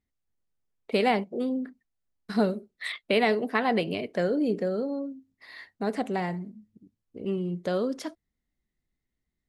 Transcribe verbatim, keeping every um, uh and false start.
Thế là cũng ừ, thế là cũng khá là đỉnh ấy. Tớ thì tớ nói thật là, ừm, tớ chắc